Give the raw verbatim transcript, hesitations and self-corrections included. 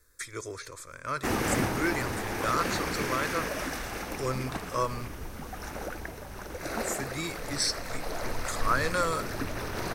viele Rohstoffe. Ja? Die haben viel Öl, die haben viel Gas und so weiter. Und ähm, für die ist die Ukraine